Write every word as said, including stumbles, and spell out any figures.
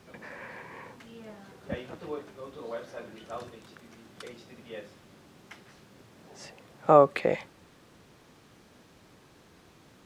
Yeah. Yeah, you have to go to the website without H T T P S. Okay.